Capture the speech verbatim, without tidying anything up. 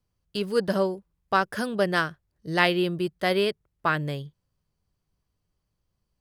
ꯏꯕꯨꯙꯧ ꯄꯥꯈꯪꯕꯅ ꯂꯥꯏꯔꯦꯝꯕꯤ ꯇꯔꯦꯠ ꯄꯥꯟꯅꯩ꯫